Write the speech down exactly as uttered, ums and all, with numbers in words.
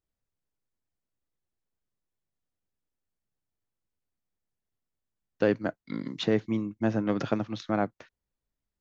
طيب ما م- شايف مين مثلا لو دخلنا في نص الملعب؟